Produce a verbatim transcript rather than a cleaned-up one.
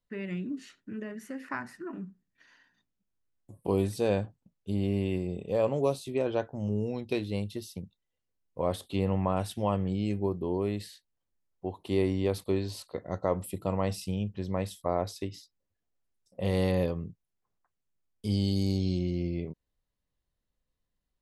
Diferente, não deve ser fácil, não. Pois é. E é, eu não gosto de viajar com muita gente assim. Eu acho que no máximo um amigo ou dois, porque aí as coisas ca- acabam ficando mais simples, mais fáceis. É, e